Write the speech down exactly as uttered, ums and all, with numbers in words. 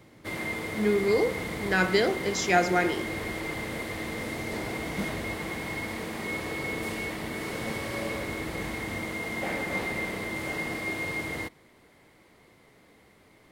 Nurul, Nabil, and Syazwani.